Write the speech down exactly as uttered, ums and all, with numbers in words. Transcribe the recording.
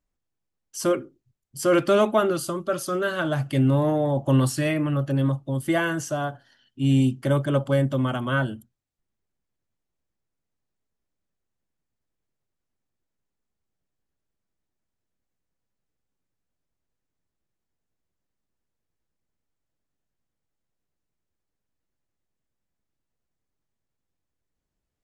So- Sobre todo cuando son personas a las que no conocemos, no tenemos confianza y creo que lo pueden tomar a mal.